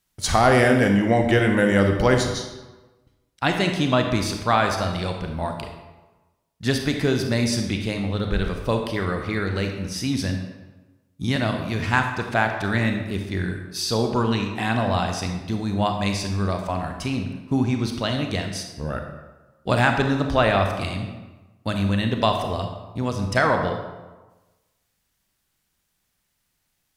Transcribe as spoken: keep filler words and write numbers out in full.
It's high-end and you won't get in many other places. I think he might be surprised on the open market. Just because Mason became a little bit of a folk hero here late in the season, you know, you have to factor in, if you're soberly analyzing, do we want Mason Rudolph on our team? Who he was playing against. Right. What happened in the playoff game when he went into Buffalo. He wasn't terrible.